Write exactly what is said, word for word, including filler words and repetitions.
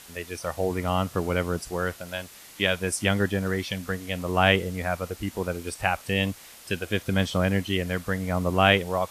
They just are holding on for whatever it's worth. And then you have this younger generation bringing in the light, and you have other people that are just tapped in to the fifth dimensional energy, and they're bringing on the light, and we're all